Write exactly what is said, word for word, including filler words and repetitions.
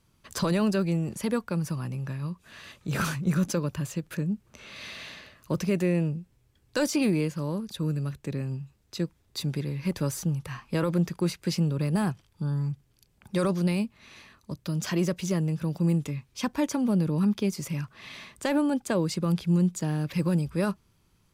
전형적인 새벽 감성 아닌가요? 이거, 이것저것 다 슬픈. 어떻게든 떠지기 위해서 좋은 음악들은 쭉 준비를 해두었습니다. 여러분 듣고 싶으신 노래나 음, 여러분의 어떤 자리 잡히지 않는 그런 고민들 샵 팔천 번으로 함께 해주세요. 짧은 문자 오십 원, 긴 문자 백 원이고요.